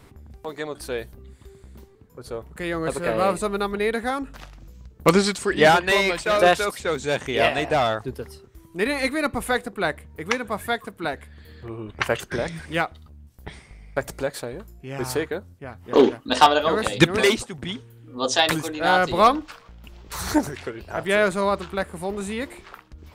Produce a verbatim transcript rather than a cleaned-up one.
Gewoon Gimmel C. Goed zo. Oké okay, jongens, uh, waar zullen we naar beneden gaan? Wat is het voor ja, nee, ik zou test. het ook zo zeggen. Ja, yeah. nee, daar. Doet het. Nee, nee, ik weet een perfecte plek. Ik weet een perfecte plek. Oeh, perfecte plek? Ja. Perfecte plek, zei je? Ja. Weet je zeker? Ja. ja Oeh, ja. dan gaan we er ook heen. The place to be? Wat zijn de coördinaten? Uh, Bram? Heb jij zo wat een plek gevonden, zie ik?